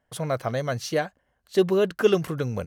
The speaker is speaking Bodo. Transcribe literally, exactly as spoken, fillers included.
गसंना थानाय मानसिया जोबोद गोलोमफ्रुदोंमोन।